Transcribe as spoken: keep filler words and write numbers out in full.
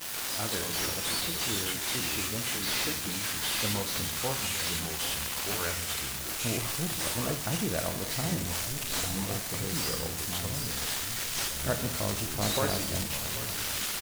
others, but particularly issues interest should be the most important. The most important. Well, I, I do that all the time. I'm like the radio. Art and Ecology Podcast.